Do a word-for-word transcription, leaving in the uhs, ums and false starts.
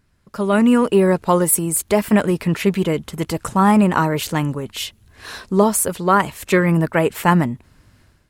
Colonial-era policies definitely contributed to the decline in Irish language, loss of life during the Great Famine,